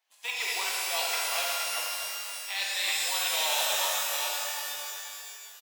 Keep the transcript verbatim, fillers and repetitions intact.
think it would have felt right had they won it all.